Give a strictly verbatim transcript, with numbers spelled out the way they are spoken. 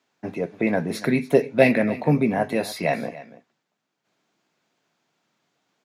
appena descritte vengano combinate assieme.